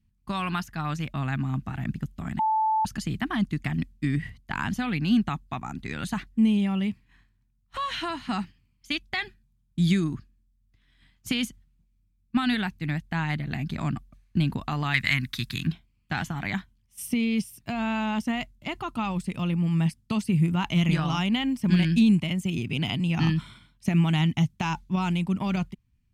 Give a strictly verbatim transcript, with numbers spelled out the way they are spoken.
kolmas kausi olemaan parempi kuin toinen, koska siitä mä en tykännyt yhtään. Se oli niin tappavan tylsä. Niin oli. Ha, ha, ha. Sitten You. Siis mä oon yllättynyt, että tää edelleenkin on niinku alive and kicking, tää sarja. Siis äh, se eka kausi oli mun mielestä tosi hyvä, erilainen, semmoinen mm. intensiivinen ja mm. semmoinen, että vaan niin kuin odotti